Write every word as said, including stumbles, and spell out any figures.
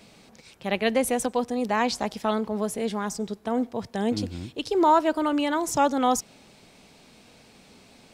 Quero agradecer essa oportunidade de estar aqui falando com vocês de um assunto tão importante uhum. e que move a economia não só do nosso